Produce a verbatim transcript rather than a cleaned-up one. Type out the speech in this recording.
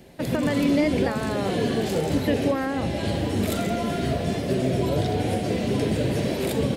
La femme à lunettes là, tout ce coin.